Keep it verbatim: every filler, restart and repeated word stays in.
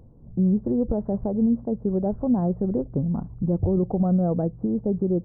Ministro e o processo administrativo da FUNAI sobre o tema. De acordo com Manuel Batista, diretor